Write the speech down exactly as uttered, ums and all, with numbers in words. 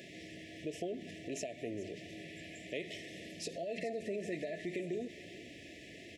the phone and start playing music, right? So all kinds of things like that we can do.